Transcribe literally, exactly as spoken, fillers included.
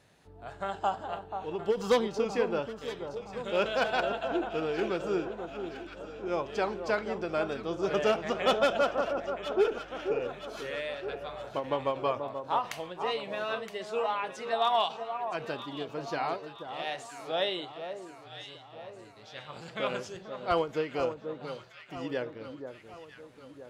我的脖子终于出现了，真的，原本是那种僵僵硬的男人都是这样子。对，耶，太棒了，棒棒棒棒！好，我们今天影片到这边结束啦，记得帮我按赞、订阅、分享。Yes， 所以，等一下，按完这个，第一两个。